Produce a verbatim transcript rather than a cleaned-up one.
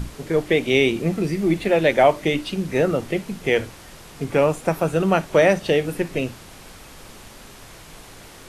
O que eu peguei, inclusive o Witcher é legal porque ele te engana o tempo inteiro. Então você tá fazendo uma quest, aí você pensa,